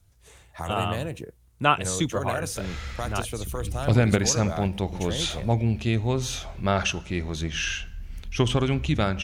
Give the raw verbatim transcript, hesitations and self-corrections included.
How do they manage it? Not you know, super Jordan hard. Addison practiced for the first time. Az emberi szempontokhoz, magunkéhoz, másokéhoz is. Sokszor vagyunk kíváncsi.